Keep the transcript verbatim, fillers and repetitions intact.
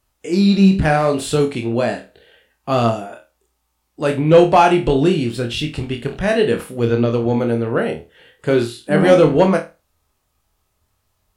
eighty pounds soaking wet. Uh, like, nobody believes that she can be competitive with another woman in the ring. Because every right. other woman...